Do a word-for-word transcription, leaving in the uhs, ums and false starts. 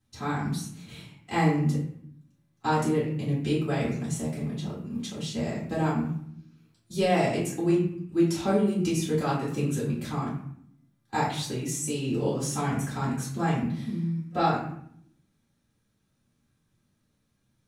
times. And I did it in a big way with my second, which I'll, which I'll share. But um, yeah, it's we we totally disregard the things that we can't actually see or science can't explain. Mm. But